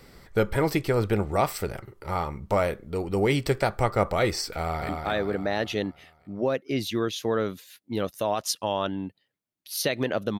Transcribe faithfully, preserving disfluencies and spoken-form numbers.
The penalty kill has been rough for them, um, but the the way he took that puck up ice, uh, I would imagine. What is your sort of you know thoughts on segment of the